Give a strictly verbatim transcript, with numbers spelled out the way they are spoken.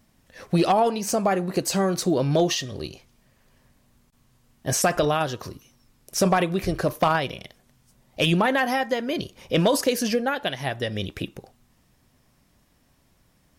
We all need somebody we could turn to emotionally and psychologically. Somebody we can confide in. And you might not have that many. In most cases, you're not going to have that many people.